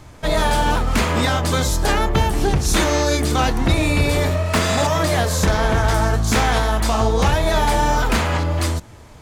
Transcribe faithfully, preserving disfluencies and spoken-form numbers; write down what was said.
Я без тебе цілих два дні, моє серце палає.